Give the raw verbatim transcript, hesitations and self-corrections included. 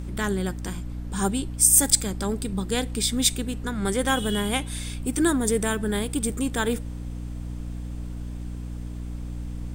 डालने लगता है। भाभी सच कहता हूँ कि बगैर किशमिश के भी इतना मज़ेदार बना है, इतना मज़ेदार बना है कि जितनी तारीफ